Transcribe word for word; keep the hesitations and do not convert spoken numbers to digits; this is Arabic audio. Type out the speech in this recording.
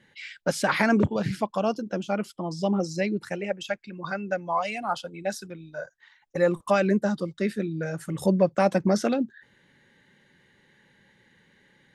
بس احيانا بتبقى في فقرات انت مش عارف تنظمها ازاي وتخليها بشكل مهندم معين عشان يناسب ال- الالقاء اللي انت هتلقيه في ال- في الخطبه بتاعتك مثلا.